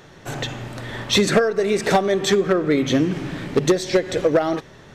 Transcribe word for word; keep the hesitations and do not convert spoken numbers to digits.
She's heard that he's come into her region, the district around